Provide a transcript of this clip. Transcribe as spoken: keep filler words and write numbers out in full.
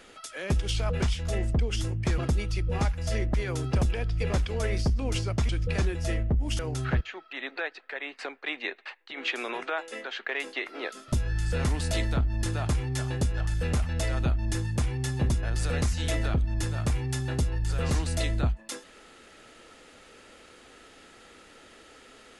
Эту шапочку в душ купила, нити по акции пил, таблетки водой из луж запишет Кеннеди ушел. Хочу передать корейцам привет. Кимчина ну да, даже корейки нет. За русских да, да, да, да, да, да, да. За Россию да, да, да. За русских да.